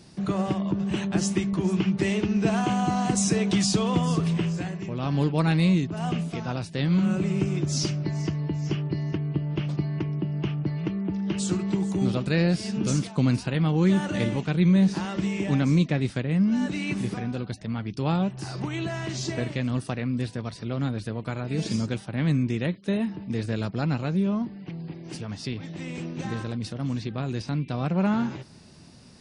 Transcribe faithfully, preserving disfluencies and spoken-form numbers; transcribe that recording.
Estic contenta, sé qui soc. Hola, molt bona nit. Què tal estem? Nosaltres doncs, començarem avui el Boca Ritmes una mica diferent, diferent del que estem habituats, perquè no el farem des de Barcelona, des de Boca Ràdio, sinó que el farem en directe des de la Plana Ràdio, sí, home, sí, des de l'emissora municipal de Santa Bàrbara,